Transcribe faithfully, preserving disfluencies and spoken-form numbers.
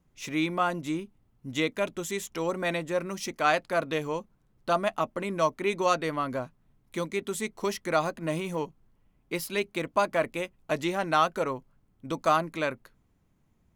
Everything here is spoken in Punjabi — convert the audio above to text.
ਸ੍ਰੀਮਾਨ ਜੀ, ਜੇਕਰ ਤੁਸੀਂ ਸਟੋਰ ਮੈਨੇਜਰ ਨੂੰ ਸ਼ਿਕਾਇਤ ਕਰਦੇ ਹੋ, ਤਾਂ ਮੈਂ ਆਪਣੀ ਨੌਕਰੀ ਗੁਆ ਦੇਵਾਂਗਾ ਕਿਉਂਕਿ ਤੁਸੀਂ ਖੁਸ਼ ਗ੍ਰਾਹਕ ਨਹੀਂ ਹੋ, ਇਸ ਲਈ ਕਿਰਪਾ ਕਰਕੇ ਅਜਿਹਾ ਨਾ ਕਰੋ ਦੁਕਾਨ ਕਲਰਕ